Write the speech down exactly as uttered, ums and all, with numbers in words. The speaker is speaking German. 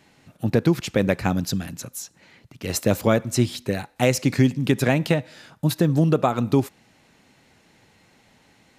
Und der Duftspender kamen zum Einsatz. Die Gäste erfreuten sich der eisgekühlten Getränke und dem wunderbaren Duft.